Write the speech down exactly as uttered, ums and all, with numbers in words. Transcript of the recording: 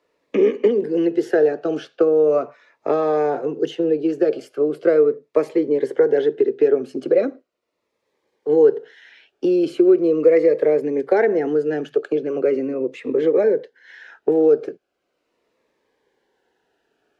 написали о том, что а, очень многие издательства устраивают последние распродажи перед первым сентября. Вот. И сегодня им грозят разными карами, а мы знаем, что книжные магазины, в общем, выживают. Вот.